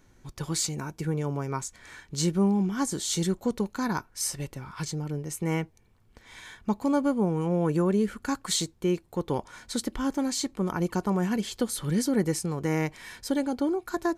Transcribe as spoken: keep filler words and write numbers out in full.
持ってほしいなっていうふうに思います。自分をまず知ることから全ては始まるんですね。まあ、この部分をより深く知っていくこと、そしてパートナーシップのあり方もやはり人それぞれですので、それがどの形